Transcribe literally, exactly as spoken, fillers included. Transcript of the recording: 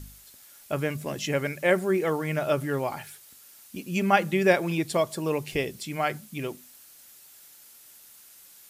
of influence you have in every arena of your life. You, you might do that when you talk to little kids. You might, you know,